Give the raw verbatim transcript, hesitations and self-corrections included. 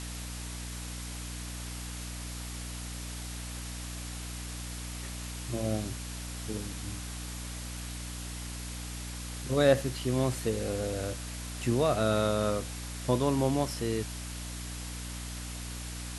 Ouais, ouais, effectivement, c'est, euh, tu vois, euh, pendant le moment, c'est